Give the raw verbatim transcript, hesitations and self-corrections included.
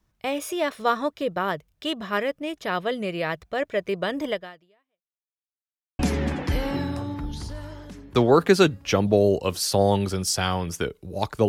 ऐसी अफवाहों के बाद कि भारत ने चावल निर्यात पर प्रतिबंध लगा दिया है। The work is a jumble of songs and sounds that walk the